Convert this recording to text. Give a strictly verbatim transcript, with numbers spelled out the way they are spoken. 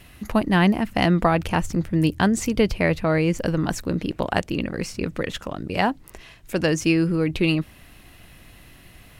point nine F M, broadcasting from the unceded territories of the Musqueam people at the University of British Columbia. For those of you who are tuning in